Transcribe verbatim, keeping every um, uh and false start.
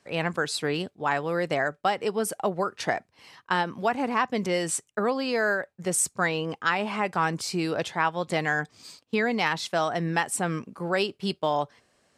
anniversary while we were there, but it was a work trip. Um, what had happened is earlier this spring, I had gone to a travel dinner here in Nashville and met some great people